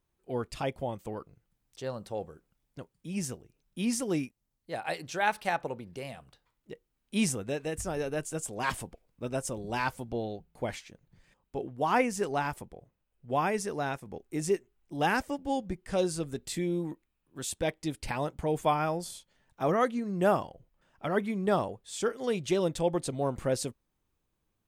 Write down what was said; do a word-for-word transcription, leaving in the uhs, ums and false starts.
or Tyquan Thornton? Jalen Tolbert. No, easily. Easily. Yeah, I, draft capital be damned. Yeah, easily. That, that's not that's that's laughable. That's a laughable question. But why is it laughable? Why is it laughable? Is it laughable because of the two respective talent profiles? I would argue no. I would argue no. Certainly Jalen Tolbert's a more impressive